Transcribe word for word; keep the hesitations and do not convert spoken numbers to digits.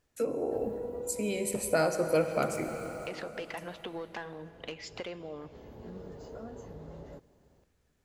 Tú- Sí, eso estaba súper fácil. Eso, Pecas no estuvo tan extremo.